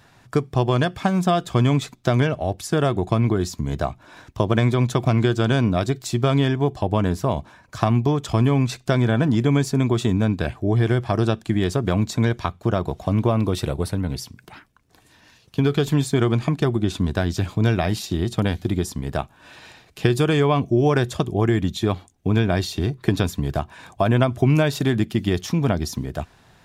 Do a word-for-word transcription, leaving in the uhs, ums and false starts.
급 법원의 판사 전용 식당을 없애라고 권고했습니다. 법원행정처 관계자는 아직 지방의 일부 법원에서 간부 전용 식당이라는 이름을 쓰는 곳이 있는데 오해를 바로잡기 위해서 명칭을 바꾸라고 권고한 것이라고 설명했습니다. 김덕희 아침 뉴스 여러분 함께하고 계십니다. 이제 오늘 날씨 전해드리겠습니다. 계절의 여왕 오월의 첫 월요일이죠. 오늘 날씨 괜찮습니다. 완연한 봄 날씨를 느끼기에 충분하겠습니다.